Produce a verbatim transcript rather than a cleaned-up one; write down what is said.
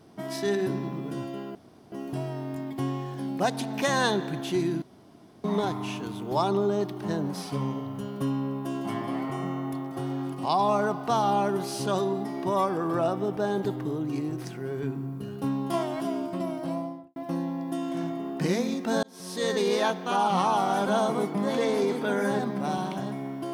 too. But you can't produce much as one lead pencil or a bar of soap or a rubber band to pull you through. Paper City at the heart of a paper empire.